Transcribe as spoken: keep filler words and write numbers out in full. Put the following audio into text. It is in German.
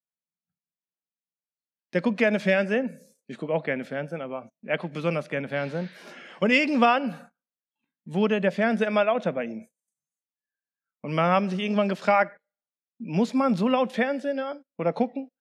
Der guckt gerne Fernsehen. Ich gucke auch gerne Fernsehen, aber er guckt besonders gerne Fernsehen. Und irgendwann wurde der Fernseher immer lauter bei ihm. Und man haben sich irgendwann gefragt, muss man so laut Fernsehen hören oder gucken?